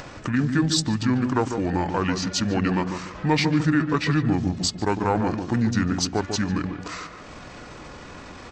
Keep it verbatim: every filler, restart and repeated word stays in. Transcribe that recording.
Климкин, студию микрофона Олеся Тимонина. В нашем эфире очередной выпуск программы «Понедельник спортивный».